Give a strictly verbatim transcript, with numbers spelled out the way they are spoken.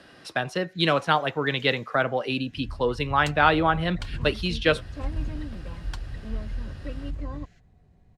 expensive. You know, it's not like we're going to get incredible A D P closing line value on him, but he's just